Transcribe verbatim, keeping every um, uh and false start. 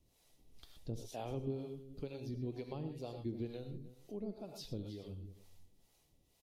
Das Erbe können sie nur gemeinsam gewinnen oder ganz verlieren.